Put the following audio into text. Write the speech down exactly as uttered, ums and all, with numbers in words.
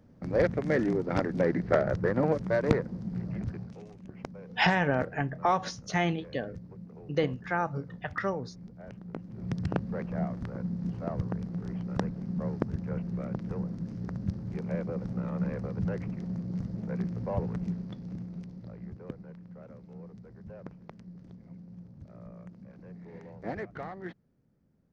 And they're familiar with one eighty-five. They know what that is. Harrer and Obstinator then traveled across. Stretch out that salary increase, and I think you probably justified doing it. Give half of it now and half of it next year. That is the following year. Uh, you're doing that to try to avoid a bigger deficit. Uh, and then go along. And if Congress